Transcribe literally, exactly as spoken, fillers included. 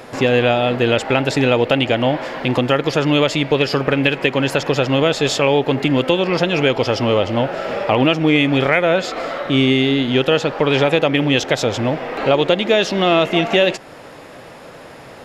De, la, de las plantas y de la botánica, ¿no? Encontrar cosas nuevas y poder sorprenderte con estas cosas nuevas es algo continuo. Todos los años veo cosas nuevas, ¿no? Algunas muy, muy raras y, y otras, por desgracia, también muy escasas, ¿no? La botánica es una ciencia